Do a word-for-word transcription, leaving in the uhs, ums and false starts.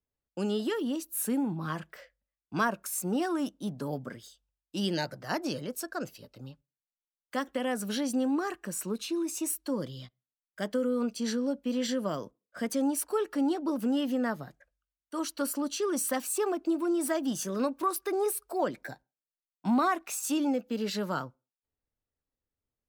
У нее есть сын Марк. Марк смелый и добрый, и иногда делится конфетами. Как-то раз в жизни Марка случилась история, которую он тяжело переживал, хотя нисколько не был в ней виноват. То, что случилось, совсем от него не зависело, ну просто нисколько. Марк сильно переживал.